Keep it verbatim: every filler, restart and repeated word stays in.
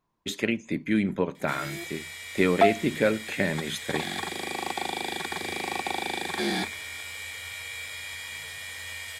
Tra i suoi scritti più importanti: "Theoretical Chemistry.